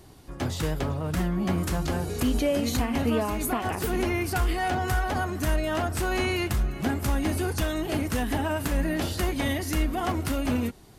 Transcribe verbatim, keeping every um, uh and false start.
دی جی شهریار ثقفی.